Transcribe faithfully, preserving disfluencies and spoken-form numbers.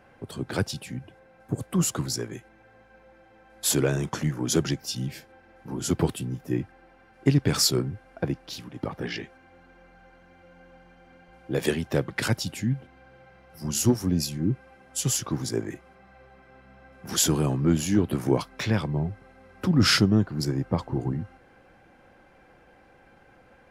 votre gratitude pour tout ce que vous avez. Cela inclut vos objectifs, vos opportunités et les personnes avec qui vous les partagez. La véritable gratitude vous ouvre les yeux sur ce que vous avez. Vous serez en mesure de voir clairement tout le chemin que vous avez parcouru